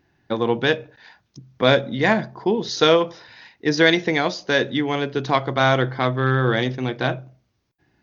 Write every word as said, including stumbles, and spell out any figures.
a little bit. But yeah, cool. So is there anything else that you wanted to talk about or cover or anything like that?